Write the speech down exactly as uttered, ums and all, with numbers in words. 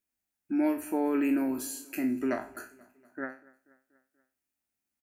Morpholinos can block.